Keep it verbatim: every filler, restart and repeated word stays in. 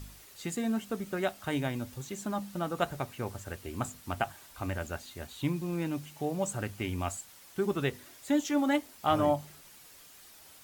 市勢の人々や海外の都市スナップなどが高く評価されています。またカメラ雑誌や新聞への寄稿もされています。ということで、先週もね、あの、はい